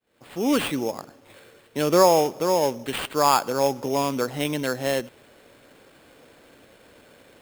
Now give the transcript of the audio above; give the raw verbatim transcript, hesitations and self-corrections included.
foolish you are. You know, they're all they're all distraught. They're all glum. They're hanging their heads.